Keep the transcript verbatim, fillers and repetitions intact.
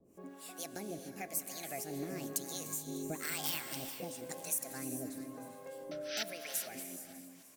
The abundant purpose of the universe on mine to use, where I am an expression of this divine energy. Every resource